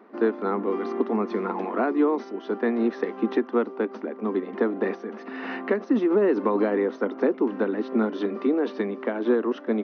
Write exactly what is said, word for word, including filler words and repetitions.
В Българското национално радио слушате ни всеки четвъртък след новините в десет. Как се живее с България в сърцето в далечна Аржентина, ще ни каже Рушка